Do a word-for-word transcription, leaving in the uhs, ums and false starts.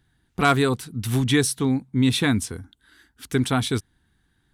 prawie od dwudziestu miesięcy. W tym czasie